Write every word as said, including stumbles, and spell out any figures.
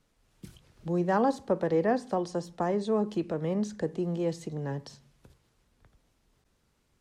Buidar les papereres dels espais o equipaments que tingui assignats.